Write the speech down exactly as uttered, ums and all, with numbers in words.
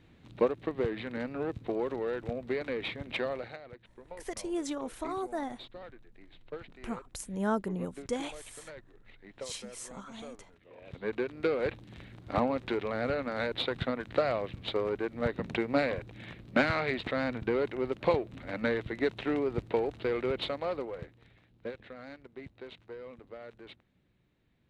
put a provision in the report where it won't be an issue, and Charlie Halleck's promoting that he is your father. Perhaps in the agony of death. She sighed. And they didn't do it. I went to Atlanta and I had six hundred thousand, so it didn't make them too mad. Now he's trying to do it with the Pope, and they, if they get through with the Pope, they'll do it some other way. They're trying to beat this bill and divide this